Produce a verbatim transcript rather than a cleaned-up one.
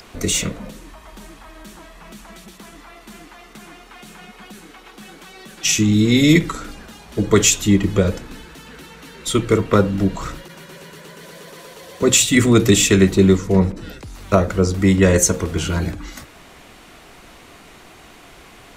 будущем. Чик. О, почти, ребят. Супер пэтбук. Почти вытащили телефон. Так, разбей яйца, побежали.